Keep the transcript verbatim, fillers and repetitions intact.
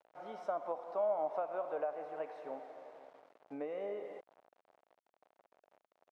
indice important en faveur de la résurrection, mais